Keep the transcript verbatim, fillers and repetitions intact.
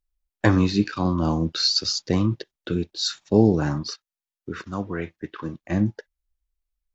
A musical note sustained to its full length, with no break between end